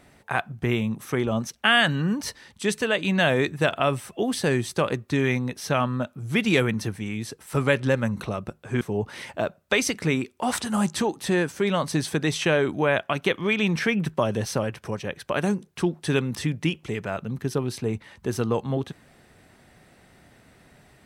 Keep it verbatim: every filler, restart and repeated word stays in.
at being freelance. And just to let you know that I've also started doing some video interviews for Red Lemon Club, who for uh, basically often I talk to freelancers for this show where I get really intrigued by their side projects, but I don't talk to them too deeply about them because obviously there's a lot more to